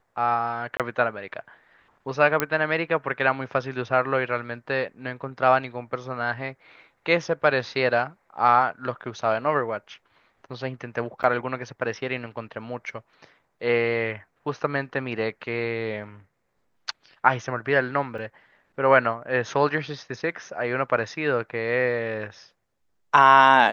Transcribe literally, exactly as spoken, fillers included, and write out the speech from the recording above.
a Capitán América. Usaba Capitán América porque era muy fácil de usarlo y realmente no encontraba ningún personaje que se pareciera a los que usaba en Overwatch. Entonces intenté buscar alguno que se pareciera y no encontré mucho. Eh, justamente miré que... Ay, se me olvida el nombre. Pero bueno, eh, Soldier sesenta y seis, hay uno parecido que es... Ah,